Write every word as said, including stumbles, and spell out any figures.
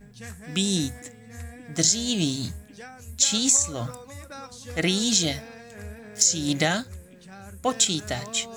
být, dříví, číslo, rýže, třída, počítač.